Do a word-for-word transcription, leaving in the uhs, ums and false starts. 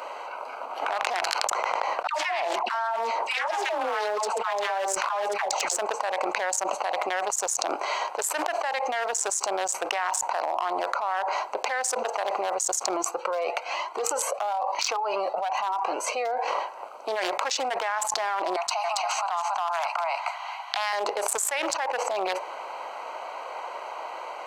Okay. Okay. Um, the other thing we wanted to find out is how it affects your sympathetic and parasympathetic nervous system. The sympathetic nervous system is the gas pedal on your car. The parasympathetic nervous system is the brake. This is uh, showing what happens. Here, you know, you're pushing the gas down and you're taking your foot off the brake. And it's the same type of thing. If